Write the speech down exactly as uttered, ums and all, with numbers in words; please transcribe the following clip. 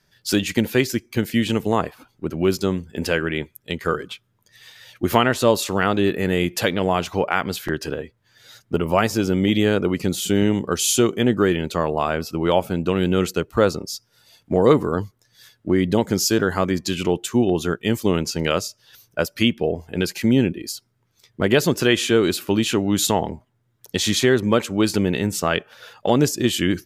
so that you can face the confusion of life with wisdom, integrity, and courage. We find ourselves surrounded in a technological atmosphere today. The devices and media that we consume are so integrated into our lives that we often don't even notice their presence. Moreover, we don't consider how these digital tools are influencing us as people and as communities. My guest on today's show is Felicia Wu Song, and she shares much wisdom and insight on this issue